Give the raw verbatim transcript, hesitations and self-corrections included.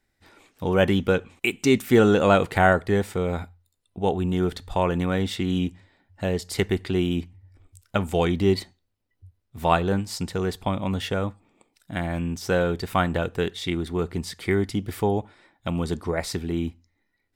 already, but it did feel a little out of character for what we knew of T'Pol anyway. She has typically avoided violence until this point on the show, and so to find out that she was working security before and was aggressively